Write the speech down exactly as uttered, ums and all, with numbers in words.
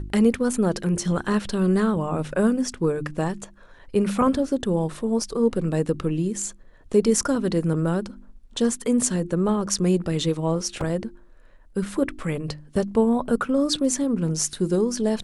and it was not until after an hour of earnest work that, in front of the door forced open by the police, they discovered in the mud, just inside the marks made by Gevrol's tread, a footprint that bore a close resemblance to those left